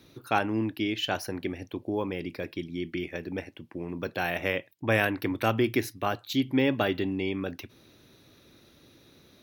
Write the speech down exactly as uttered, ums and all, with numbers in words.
قانون کے شاسن کے مہتو کو امریکہ کے لیے بے حد مہتوپورن بتایا ہے۔ بیان کے مطابق اس بات چیت میں بائیڈن نے مدھیہ